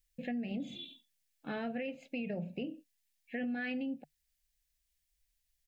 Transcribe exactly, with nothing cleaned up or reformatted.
different means average speed of the remaining